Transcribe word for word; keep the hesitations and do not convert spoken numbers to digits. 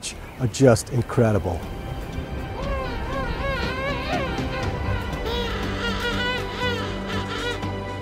are just incredible.